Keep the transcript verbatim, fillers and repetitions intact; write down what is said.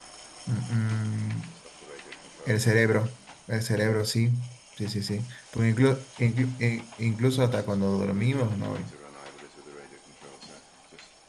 Mm, el cerebro, el cerebro, sí, sí, sí, sí. Porque inclu- inclu- in- incluso hasta cuando dormimos, ¿no?